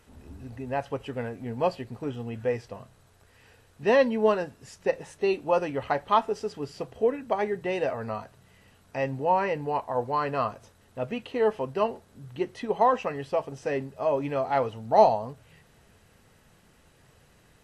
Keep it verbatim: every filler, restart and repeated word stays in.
that's what you're going to, you know, most of your conclusions will be based on. Then you want to st state whether your hypothesis was supported by your data or not, and why and why or why not. Now be careful. Don't get too harsh on yourself and say, oh, you know, I was wrong.